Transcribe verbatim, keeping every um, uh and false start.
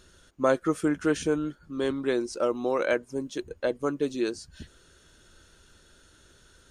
Microfiltration membranes are more advantageous